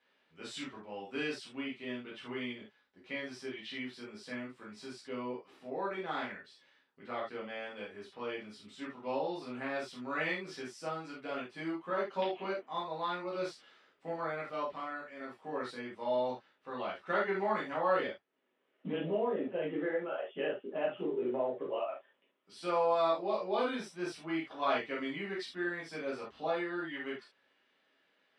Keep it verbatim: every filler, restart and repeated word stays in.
The Super Bowl this weekend between the Kansas City Chiefs and the San Francisco forty-niners. We talked to a man that has played in some Super Bowls and has some rings. His sons have done it too. Craig Colquitt on the line with us, former N F L punter and, of course, a Vol for life. Craig, good morning. How are you? Good morning. Thank you very much. Yes, absolutely Vol for life. So uh, what what is this week like? I mean, you've experienced it as a player. You've ex